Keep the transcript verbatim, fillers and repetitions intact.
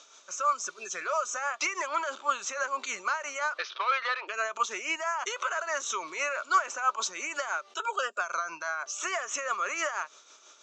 Son se pone celosa, tienen unas pulseras con Kismaria, spoiler, gana la poseída, y para resumir, no estaba poseída, tampoco de parranda, se hacía de morida.